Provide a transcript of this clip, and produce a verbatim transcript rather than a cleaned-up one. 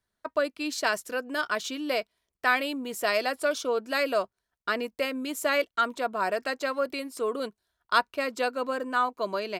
पैकी शास्त्रज्ञ आशिल्ले तांणी मिसायलाचो शोध लायलो आनी तें मिसायल आमच्या भारताच्या वतीन सोडून आख्ख्या जगबर नांव कमयलें.